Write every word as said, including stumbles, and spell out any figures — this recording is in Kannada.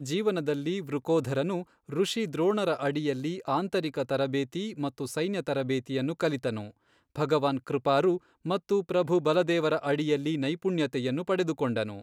ಜೀವನದಲ್ಲಿ, ವೃಕೋಧರನು ಋಷಿ ದ್ರೋಣರ ಅಡಿಯಲ್ಲಿ ಆಂತರಿಕ ತರಬೇತಿ ಮತ್ತು ಸೈನ್ಯ ತರಬೇತಿಯನ್ನು ಕಲಿತನು, ಭಗವಾನ್ ಕೃಪಾರು ಮತ್ತು ಪ್ರಭು ಬಲದೇವರ ಅಡಿಯಲ್ಲಿ ನೈಪುಣ್ಯತೆಯನ್ನು ಪಡೆದುಕೊಂಡನು.